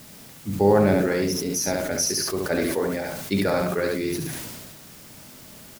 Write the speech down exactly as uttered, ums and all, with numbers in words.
Born and raised in San Francisco, California, Egan graduated